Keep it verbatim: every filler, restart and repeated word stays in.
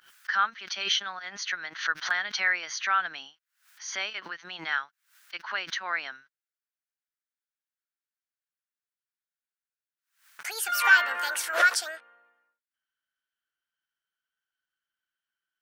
Computational instrument for planetary astronomy. Say it with me now. Equatorium. Please subscribe and thanks for watching.